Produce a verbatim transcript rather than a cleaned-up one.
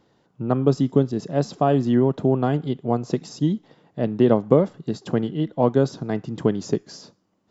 Number sequence is S five zero two nine eight one six C and date of birth is twenty eight August nineteen twenty six